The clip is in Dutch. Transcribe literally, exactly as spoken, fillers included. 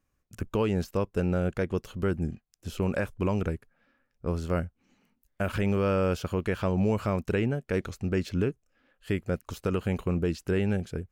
de kooi instapt en uh, kijk wat er gebeurt nu. Het is gewoon echt belangrijk. Dat was waar. En gingen we zeggen, oké, okay, gaan we morgen gaan we trainen. Kijk als het een beetje lukt. Ging ik met Costello ging ik gewoon een beetje trainen. Ik zei,